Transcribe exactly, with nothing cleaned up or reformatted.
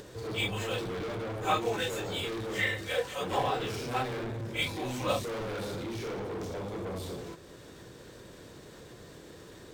一不顺，他供认自己是远程炮瓦的主战，并供出了